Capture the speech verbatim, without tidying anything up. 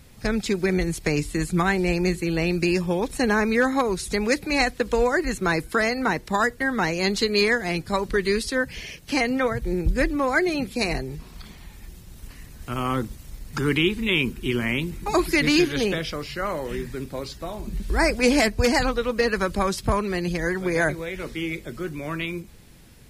Welcome to Women's Spaces. My name is Elaine B. Holtz, and I'm your host. And with me at the board is my friend, my partner, my engineer, and co-producer, Ken Norton. Good morning, Ken. Uh, good evening, Elaine. Oh, good this evening. This is a special show. We've been postponed. Right. We had we had a little bit of a postponement here. But we anyway, are... it'll be a good morning